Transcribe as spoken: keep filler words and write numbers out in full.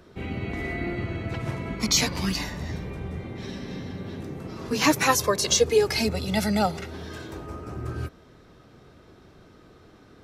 A checkpoint. We have passports, it should be okay, but you never know.